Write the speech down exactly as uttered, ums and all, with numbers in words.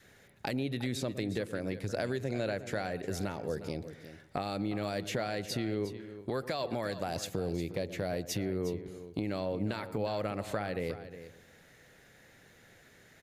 I need to do something differently because everything that I've tried is not working. Um, you know, I try to work out more, it lasts for a week. I try to, you know, not go out on a Friday.